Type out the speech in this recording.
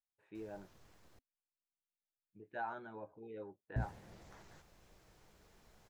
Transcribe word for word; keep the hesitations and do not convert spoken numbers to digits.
فيها أنا بتاع أنا وأخويا وبتاع